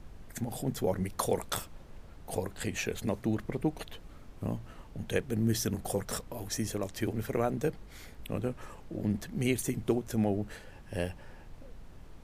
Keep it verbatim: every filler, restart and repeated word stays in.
zu machen, und zwar mit Kork. Kork ist ein Naturprodukt. Ja, und dort müssen wir Kork als Isolation verwenden. Oder? Und wir sind dort mal äh,